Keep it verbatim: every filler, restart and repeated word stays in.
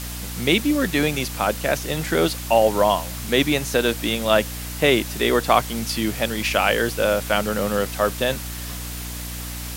maybe we're doing these podcast intros all wrong. Maybe instead of being like, hey, today we're talking to Henry Shires, the founder and owner of Tarp Tent,